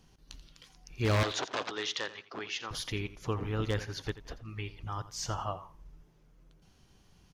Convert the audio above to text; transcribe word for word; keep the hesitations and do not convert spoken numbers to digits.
He also published an equation of state for real gases with Meghnad Saha.